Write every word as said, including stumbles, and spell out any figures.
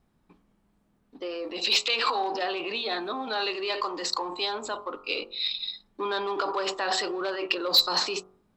de, de festejo, de alegría, ¿no? Una alegría con desconfianza, porque una nunca puede estar segura de que los fascistas